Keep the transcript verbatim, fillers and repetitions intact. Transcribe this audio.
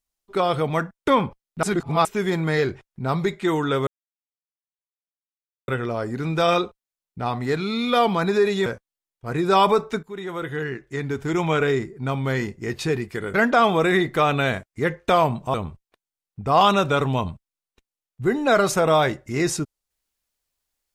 மட்டும் கிறிஸ்துவின் மேல் நம்பிக்கை உள்ளவர்களாயிருந்தால் நாம் எல்லா மனிதரையும் பரிதாபத்துக்குரியவர்கள் என்று திருமறை நம்மை எச்சரிக்கிறது. இரண்டாம் வருகைக்கான எட்டாம் தான தர்மம். விண்ணரசராய் இயேசு